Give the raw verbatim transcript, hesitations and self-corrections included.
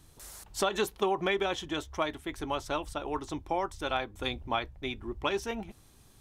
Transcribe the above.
So I just thought maybe I should just try to fix it myself. So I ordered some parts that I think might need replacing.